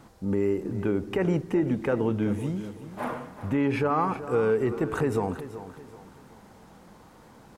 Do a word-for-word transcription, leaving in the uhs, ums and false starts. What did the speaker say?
mais de qualité du cadre de vie déjà euh, était présente.